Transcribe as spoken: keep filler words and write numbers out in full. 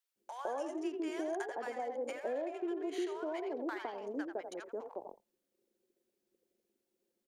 All these details, otherwise an error will be shown when you finally submit your form.